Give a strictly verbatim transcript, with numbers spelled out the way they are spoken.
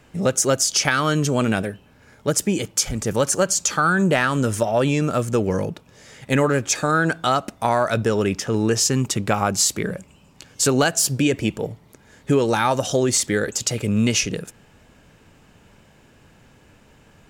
Let's let's challenge one another. Let's be attentive. Let's let's turn down the volume of the world in order to turn up our ability to listen to God's Spirit. So let's be a people who allow the Holy Spirit to take initiative